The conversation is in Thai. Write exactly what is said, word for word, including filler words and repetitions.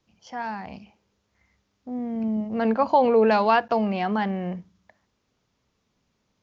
ใช่ อืม มันก็คงรู้แล้วว่าตรงเนี้ยมัน